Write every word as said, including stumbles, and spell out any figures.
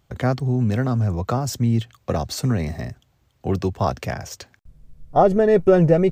وبرکاتہ۔ میرا نام ہے وقاص میر اور آپ سن رہے ہیں اردو پوڈ کاسٹ۔ آج میں نے پینڈیمک